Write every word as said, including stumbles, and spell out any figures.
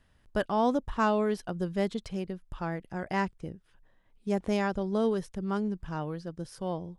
but all the powers of the vegetative part are active, yet they are the lowest among the powers of the soul.